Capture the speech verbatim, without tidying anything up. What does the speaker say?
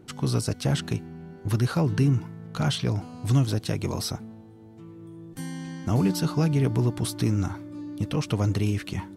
за затяжкой, выдыхал дым, кашлял, вновь затягивался. На улицах лагеря было пустынно. Не то что в Андреевке,